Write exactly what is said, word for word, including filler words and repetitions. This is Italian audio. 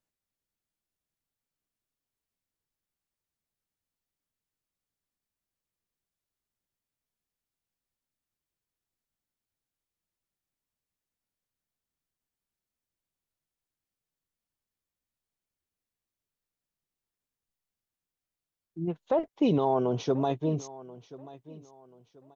In effetti no, non ci ho mai pensato.